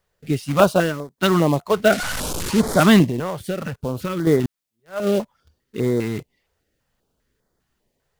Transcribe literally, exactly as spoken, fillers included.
que si vas a adoptar una mascota, justamente, ¿no? Ser responsable del cuidado, eh,